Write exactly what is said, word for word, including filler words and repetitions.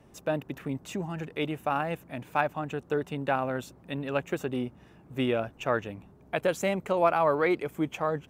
spent between two hundred eighty-five dollars and five hundred thirteen dollars in electricity via charging. At that same kilowatt hour rate, if we charge